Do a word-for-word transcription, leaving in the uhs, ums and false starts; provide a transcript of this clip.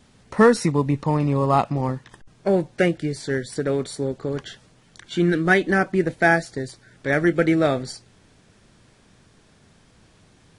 Percy will be pulling you a lot more. Oh, thank you, sir, said Old Slowcoach. She n might not be the fastest, but everybody loves.